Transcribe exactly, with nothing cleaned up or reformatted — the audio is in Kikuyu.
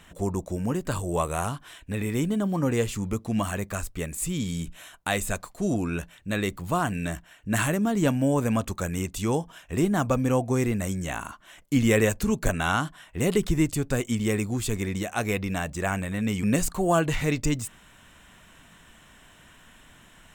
Kũndũ kũmũ rĩtahũaga na rĩrĩa inene mũno rĩa cumbĩ kuma harĩ Caspian Sea, Isaac Kul na Lake Van, na harĩ maria mothe matukanĩtio rĩ namba mĩrongo ĩrĩ na inya. Iria rĩa Turkana rĩandĩkithĩtio ta iria rĩgucagĩrĩria agendi na njĩra nene nĩ UNESCO World Heritage